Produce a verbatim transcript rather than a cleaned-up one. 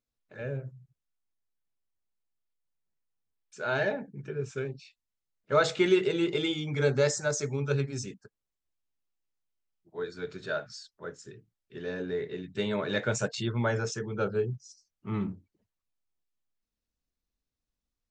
É. Ah, é? Interessante. Eu acho que ele, ele, ele engrandece na segunda revisita. Os Oito Odiados, pode ser. Ele é, ele, ele tem, um- ele é cansativo, mas a segunda vez. Hum.